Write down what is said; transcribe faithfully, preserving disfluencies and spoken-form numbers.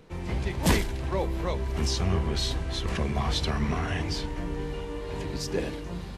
Dig, dig, rope, rope. And some of us sort of lost our minds. I think it's dead.